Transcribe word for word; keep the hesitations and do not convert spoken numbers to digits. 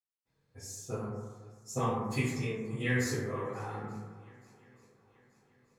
So some fifteen years ago, and